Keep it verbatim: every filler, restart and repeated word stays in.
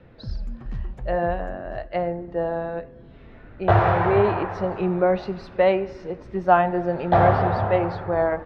Uh, and uh, in a way it's an immersive space. It's designed as an immersive space where